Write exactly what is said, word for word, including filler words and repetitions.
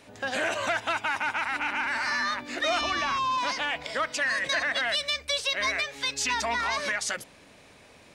Oh là! Si ton grand-père se...